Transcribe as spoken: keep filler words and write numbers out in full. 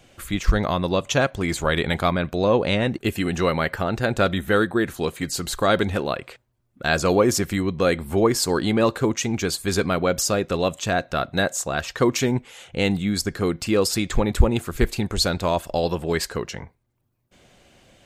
featuring on the Love Chat, please write it in a comment below, and if you enjoy my content, I'd be very grateful if you'd subscribe and hit like. As always, if you would like voice or email coaching, just visit my website, thelovechat.net slash coaching, and use the code T L C twenty twenty for fifteen percent off all the voice coaching.